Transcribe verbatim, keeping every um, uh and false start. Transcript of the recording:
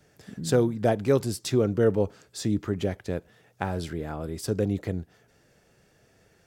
Mm-hmm. So that guilt is too unbearable, so you project it as reality. So then you can